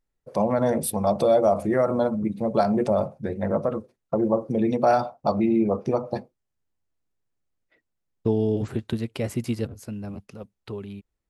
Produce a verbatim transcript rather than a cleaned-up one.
तो मैंने सुना तो है काफी, और मैं बीच में प्लान भी था देखने का, पर अभी वक्त मिल ही नहीं पाया। अभी वक्त ही वक्त है। तो फिर तुझे कैसी चीज़ें पसंद है, मतलब थोड़ी